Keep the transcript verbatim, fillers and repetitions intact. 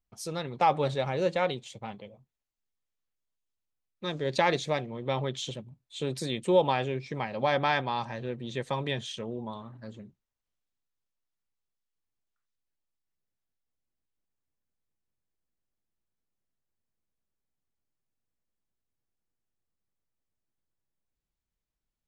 是，那你们大部分时间还是在家里吃饭，对吧？那比如家里吃饭，你们一般会吃什么？是自己做吗？还是去买的外卖吗？还是一些方便食物吗？还是什么？